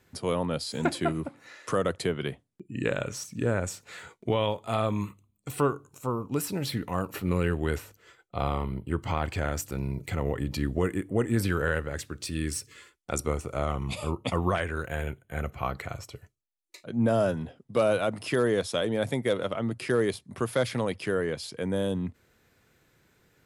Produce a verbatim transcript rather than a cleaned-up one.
mental illness into productivity. Yes, yes. Well, um, for for listeners who aren't familiar with um, your podcast and kind of what you do, what what is your area of expertise as both um, a, a writer and and a podcaster? None, but I'm curious. I mean, I think I'm a curious, professionally curious, and then